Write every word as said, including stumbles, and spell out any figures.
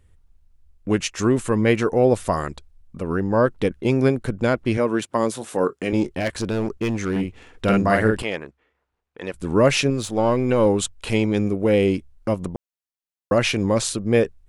which drew from Major Oliphant the remark that England could not be held responsible for any accidental injury done by her cannon. And if the Russians' long nose came in the way of the Russian must submit